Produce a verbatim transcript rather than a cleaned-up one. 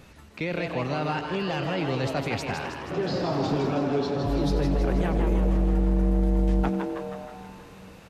que recordaba el arraigo de esta fiesta. Ya estamos celebrando esta fiesta entrañable.